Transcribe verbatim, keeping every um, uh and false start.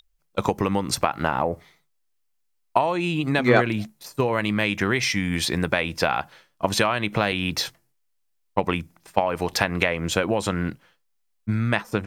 a couple of months back now, I never yeah. really saw any major issues in the beta. Obviously, I only played probably five or ten games, so it wasn't massive,